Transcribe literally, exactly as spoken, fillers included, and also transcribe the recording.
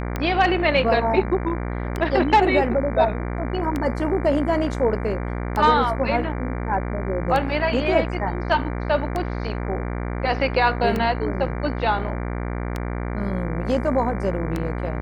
ये वाली मैं नहीं करती हूँ। यहीं मैं पर नहीं गड़बड़ी करती कर क्योंकि हम बच्चों को कहीं का नहीं छोड़ते अगर हाँ उसको वही हर ना। चीज साथ में दे और मेरा दें। ये ये तो है कि अच्छा तुम है। सब सब कुछ सीखो, कैसे क्या करना है, तुम बिल्कुल। सब कुछ जानो। हम्म ये तो बहुत जरूरी है, क्या